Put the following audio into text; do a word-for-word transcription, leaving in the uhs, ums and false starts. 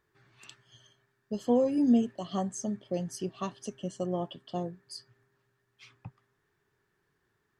Before you meet the handsome prince you have to kiss a lot of toads.